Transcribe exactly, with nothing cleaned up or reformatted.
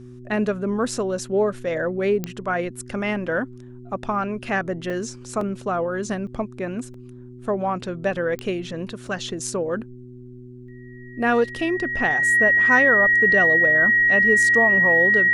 and of the merciless warfare waged by its commander upon cabbages, sunflowers, and pumpkins, for want of better occasion to flesh his sword. Now it came to pass that higher up the Delaware, at his stronghold of